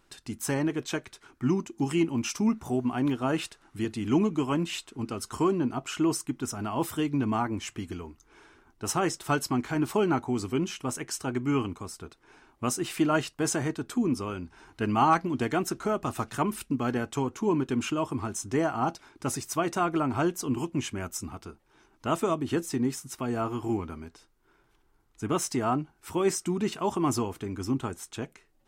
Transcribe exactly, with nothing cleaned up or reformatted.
die Zähne gecheckt, Blut-, Urin- und Stuhlproben eingereicht, wird die Lunge geröntgt und als krönenden Abschluss gibt es eine aufregende Magenspiegelung. Das heißt, falls man keine Vollnarkose wünscht, was extra Gebühren kostet. Was ich vielleicht besser hätte tun sollen, denn Magen und der ganze Körper verkrampften bei der Tortur mit dem Schlauch im Hals derart, dass ich zwei Tage lang Hals- und Rückenschmerzen hatte. Dafür habe ich jetzt die nächsten zwei Jahre Ruhe damit. Sebastian, freust du dich auch immer so auf den Gesundheitscheck?